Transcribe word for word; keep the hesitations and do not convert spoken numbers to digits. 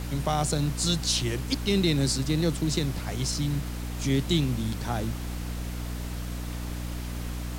发生之前一点点的时间，就出现台新决定离开。